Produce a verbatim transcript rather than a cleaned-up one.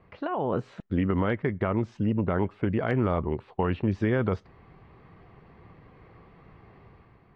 Klaus. Liebe Maike, ganz lieben Dank für die Einladung. Freue ich mich sehr, dass